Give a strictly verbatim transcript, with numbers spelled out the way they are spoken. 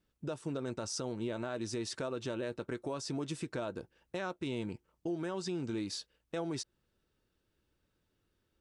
da fundamentação e análise. A escala de alerta precoce modificada, E A P M, ou M E L S em inglês, é uma